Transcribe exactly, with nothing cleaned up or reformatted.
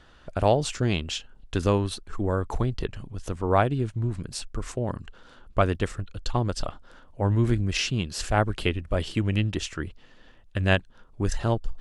at all strange to those who are acquainted with the variety of movements performed by the different automata or moving machines fabricated by human industry, and that, with help